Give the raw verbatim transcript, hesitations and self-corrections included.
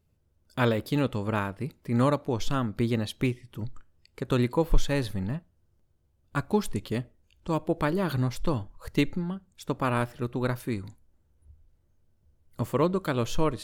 Αλλά εκείνο το βράδυ, την ώρα που ο Σαμ πήγαινε σπίτι του και το λυκόφως έσβηνε, ακούστηκε το από παλιά γνωστό χτύπημα στο παράθυρο του γραφείου. Ο Φρόντο καλωσόρισε